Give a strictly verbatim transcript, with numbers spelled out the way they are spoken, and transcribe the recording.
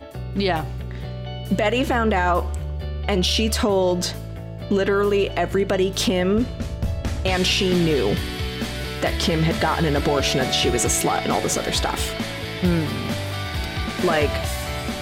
Yeah. Betty found out, and she told literally everybody Kim, and she knew that Kim had gotten an abortion and she was a slut and all this other stuff. Mm. Like,